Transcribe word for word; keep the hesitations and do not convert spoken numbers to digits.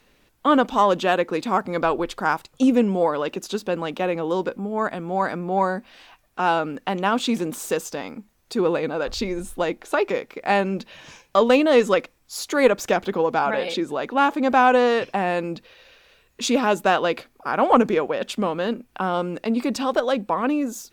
unapologetically talking about witchcraft even more. Like, it's just been like getting a little bit more and more and more. Um, and now she's insisting to Elena that she's like psychic. And Elena is like straight up skeptical about right. it. She's like laughing about it. And she has that like, I don't want to be a witch moment. Um, and you could tell that like Bonnie's